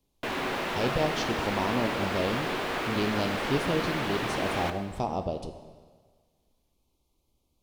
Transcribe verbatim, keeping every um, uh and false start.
Heiberg schrieb Romane und Novellen, in denen seine vielfältigen Lebenserfahrungen verarbeitet